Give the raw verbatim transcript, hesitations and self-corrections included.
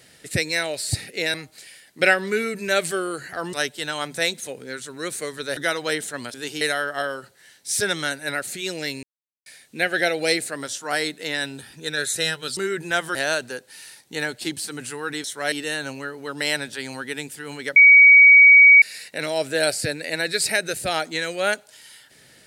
everything else. And but our mood never, our, like, you know, I'm thankful. There's a roof over there. Got away from us. The heat, our, our sentiment and our feeling never got away from us, right? And, you know, Sam was mood never had that, you know, keeps the majority of us right in, and we're we're managing and we're getting through, and we got and all of this. And, and I just had the thought, you know what?